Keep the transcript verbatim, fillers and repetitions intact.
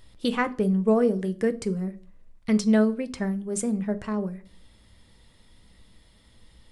He had been royally good to her, and no return was in her power.